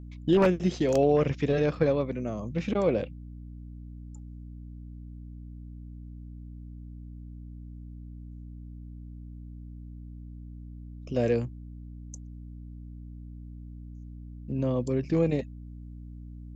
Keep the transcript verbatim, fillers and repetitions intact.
Y igual dije, oh, respirar debajo del agua, pero no, prefiero volar. Claro. No, por último, en el-